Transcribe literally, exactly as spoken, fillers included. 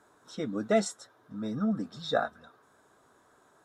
qui est modeste mais non négligeable.